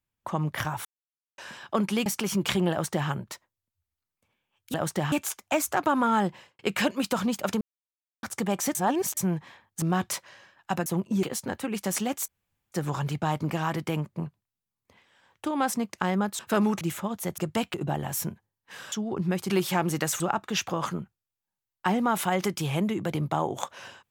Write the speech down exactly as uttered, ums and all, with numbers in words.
Komm, Kraft. Und leg restlichen Kringel aus der Hand. Aus der Hand. Jetzt esst aber mal. Ihr könnt mich doch nicht auf dem Weihnachtsgebäck sitzen. Matt. Aber so ihr ist natürlich das Letzte, woran die beiden gerade denken. Thomas nickt Alma zu, vermutet die Fortsetzung Gebäck überlassen. Zu und möchtlich haben sie das so abgesprochen. Alma faltet die Hände über dem Bauch.